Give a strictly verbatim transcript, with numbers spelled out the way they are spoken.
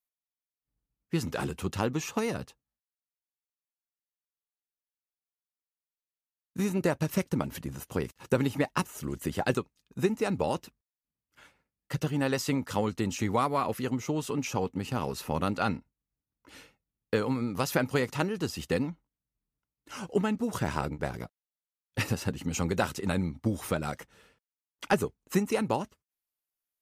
Wir sind alle total bescheuert. Sie sind der perfekte Mann für dieses Projekt. Da bin ich mir absolut sicher. Also, sind Sie an Bord? Katharina Lessing krault den Chihuahua auf ihrem Schoß und schaut mich herausfordernd an. Äh, um was für ein Projekt handelt es sich denn? Um ein Buch, Herr Hagenberger. Das hatte ich mir schon gedacht, in einem Buchverlag. Also, sind Sie an Bord?